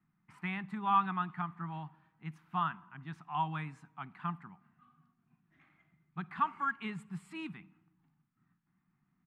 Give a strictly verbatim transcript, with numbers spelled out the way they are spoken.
Stand too long, I'm uncomfortable. It's fun. I'm just always uncomfortable. But comfort is deceiving.